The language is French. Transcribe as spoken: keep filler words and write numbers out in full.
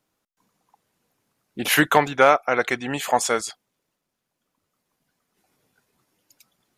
Il fut candidat à l'Académie française.